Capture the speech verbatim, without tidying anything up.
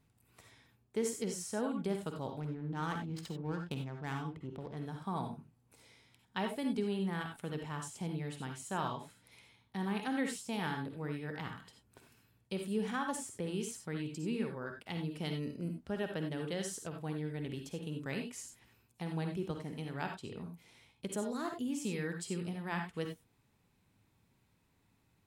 This is so difficult when you're not used to working around people in the home. I've been doing that for the past ten years myself, and I understand where you're at. If you have a space where you do your work and you can put up a notice of when you're going to be taking breaks and when people can interrupt you, it's a lot easier to interact with